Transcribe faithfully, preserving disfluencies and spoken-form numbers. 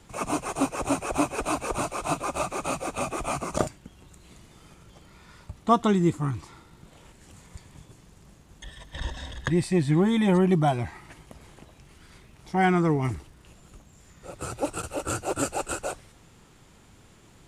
Totally different. This is really, really better. Try another one.